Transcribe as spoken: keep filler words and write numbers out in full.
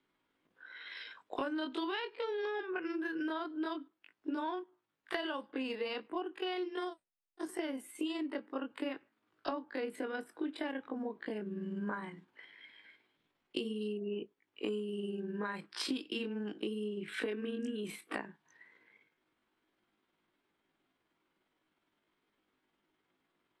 Cuando tú ves que un hombre no, no, no te lo pide, porque él no, no se siente, porque, ok, se va a escuchar como que mal y, y, machi, y, y feminista.